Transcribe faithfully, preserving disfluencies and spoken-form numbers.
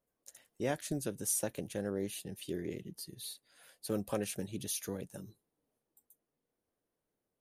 The actions of this second generation infuriated Zeus, so in punishment he destroyed them.